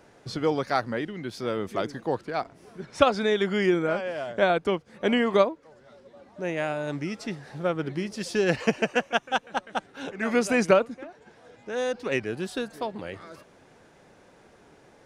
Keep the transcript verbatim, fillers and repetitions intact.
Ze wilden graag meedoen, dus we hebben een fluit gekocht, ja. Dat is een hele goeie inderdaad. Ja, ja, ja. Ja, top. En nu Hugo? Nee, ja, een biertje. We hebben de biertjes. Uh... en hoeveelste is dat? De tweede, dus het valt mee.